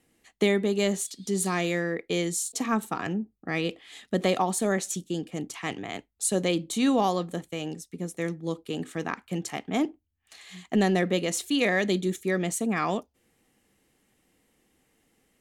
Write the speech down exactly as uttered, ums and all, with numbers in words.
Their biggest desire is to have fun, right? But they also are seeking contentment. So they do all of the things because they're looking for that contentment. And then their biggest fear, they do fear missing out.